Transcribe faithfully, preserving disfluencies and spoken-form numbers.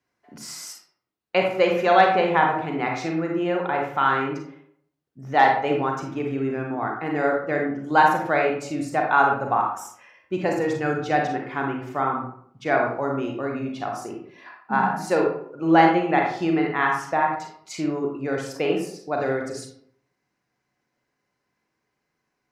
if they feel like they have a connection with you, I find that they want to give you even more, and they're they're less afraid to step out of the box because there's no judgment coming from Joe or me or you, Chelsea. Uh, so lending that human aspect to your space, whether it's a